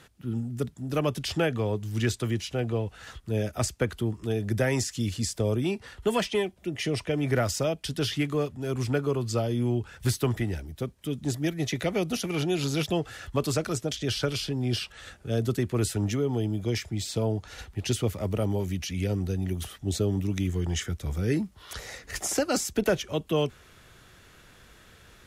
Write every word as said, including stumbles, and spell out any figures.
dramatycznego, dwudziestowiecznego aspektu gdańskiej historii, no właśnie książkami Grassa, czy też jego różnego rodzaju wystąpieniami. To, to niezmiernie ciekawe. Odnoszę wrażenie, że zresztą ma to zakres znacznie szerszy niż do tej pory sądziłem. Moimi gośćmi są Mieczysław Abramowicz i Jan Daniluk z Muzeum drugiej Wojny Światowej. Chcę was spytać o to,